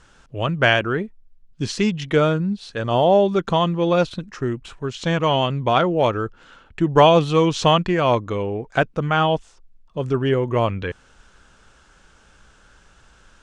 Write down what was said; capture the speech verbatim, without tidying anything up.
One battery, the siege guns, and all the convalescent troops were sent on by water to Brazo Santiago at the mouth of the Rio Grande.